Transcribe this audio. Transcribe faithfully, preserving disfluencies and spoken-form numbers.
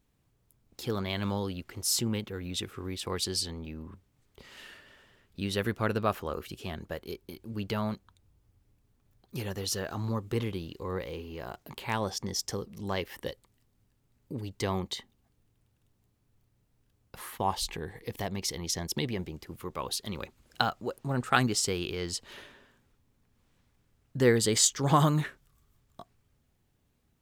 kill an animal, you consume it or use it for resources, and you use every part of the buffalo if you can. But it, it, we don't, you know, there's a, a morbidity or a, uh, a callousness to life that we don't foster, if that makes any sense. Maybe I'm being too verbose. Anyway, uh, what, what I'm trying to say is there is a strong